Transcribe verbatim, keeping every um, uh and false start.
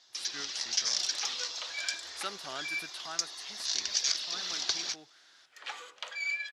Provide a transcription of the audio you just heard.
spiritually dry. Sometimes it's a time of testing, it's a time when people